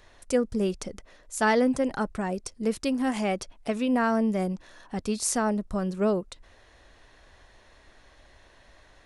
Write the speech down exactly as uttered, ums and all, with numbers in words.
Still-plated, silent and upright, lifting her head every now and then at each sound upon the road.